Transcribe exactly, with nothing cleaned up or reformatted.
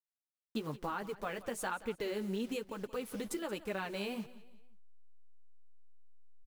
இவன் பாதி பழத்தை சாப்பிட்டுட்டு மீதியை கொண்டு போய் ஃப்ரிட்ஜ்ல வைக்கிறானே.